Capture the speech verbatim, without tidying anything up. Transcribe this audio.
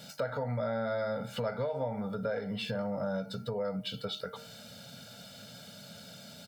taką flagową, wydaje mi się, tytułem, czy też taką